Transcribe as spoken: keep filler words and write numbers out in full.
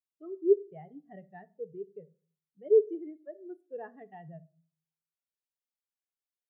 تم کی پیاری حرکات کو دیکھ کر میرے چہرے پر مسکراہٹ آ جاتی۔